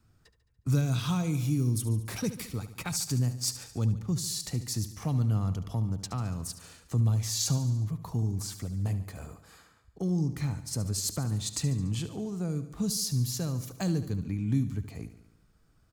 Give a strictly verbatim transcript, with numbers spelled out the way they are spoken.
Their high heels will click like castanets when Puss takes his promenade upon the tiles, for my song recalls flamenco. All cats have a Spanish tinge, although Puss himself elegantly lubricates